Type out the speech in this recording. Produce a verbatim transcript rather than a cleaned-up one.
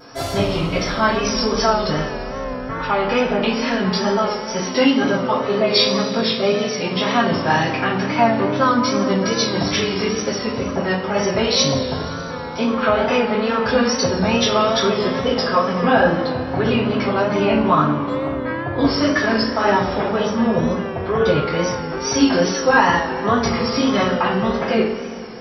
making it highly sought after. Kruigavan is home to the largest sustainable population of bush babies in Johannesburg, and the careful planting of indigenous trees is specific for their preservation. In Kruigavan you're close to the major arteries of Witkoppen Road, William Nicol and the N one. Also close by are Fourways Mall, Broadacres, Seagull Square, Monte Cassino and Northgate.